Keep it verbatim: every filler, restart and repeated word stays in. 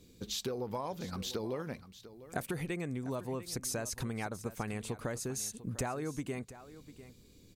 It's still evolving. I'm still learning. After hitting a new level of success coming out of the financial crisis, Dalio began